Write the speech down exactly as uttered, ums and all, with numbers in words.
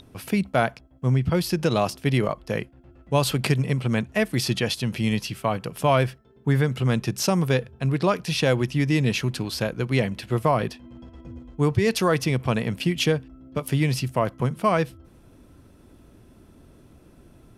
of feedback when we posted the last video update. Whilst we couldn't implement every suggestion for Unity five point five, we've implemented some of it and we'd like to share with you the initial toolset that we aim to provide. We'll be iterating upon it in future, but for Unity five point five,